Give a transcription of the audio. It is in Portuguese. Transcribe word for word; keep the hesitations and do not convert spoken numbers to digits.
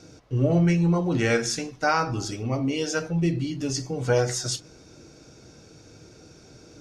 Um homem e uma mulher sentados em uma mesa com bebidas e conversas.